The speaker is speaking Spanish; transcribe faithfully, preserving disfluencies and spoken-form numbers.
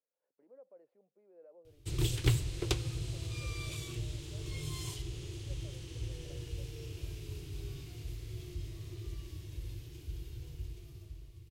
Primero apareció un pibe de la voz del...